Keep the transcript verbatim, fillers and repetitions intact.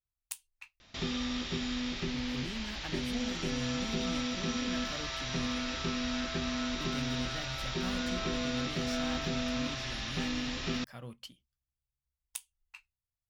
Mkulima amevuna nyanya mbili nyekundu na karoti moja. Utengenezaji chapati unategemea sana matumizi ya nyanya na karoti.